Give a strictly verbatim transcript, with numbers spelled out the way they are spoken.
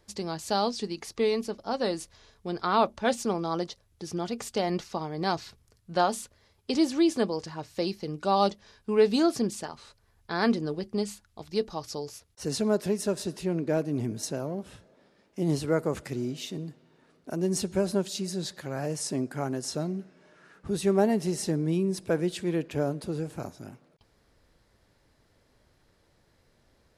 ourselves to the experience of others when our personal knowledge does not extend far enough. Thus, it is reasonable to have faith in God who reveals himself and in the witness of the apostles. The Summa treats of the true God in himself, in his work of creation, and in the person of Jesus Christ, the incarnate Son, whose humanity is the means by which we return to the Father.